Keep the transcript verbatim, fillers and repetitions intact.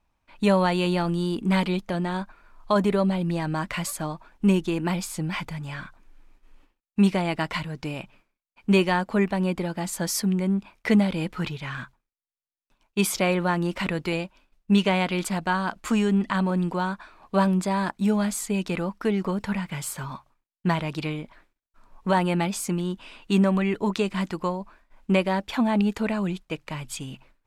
여호와의 영이 나를 떠나 어디로 말미암아 가서 내게 말씀하더냐. 미가야가 가로되 내가 골방에 들어가서 숨는 그날에 보리라. 이스라엘 왕이 가로되 미가야를 잡아 부윤 아몬과 왕자 요아스에게로 끌고 돌아가서 말하기를 왕의 말씀이 이놈을 옥에 가두고 내가 평안히 돌아올 때까지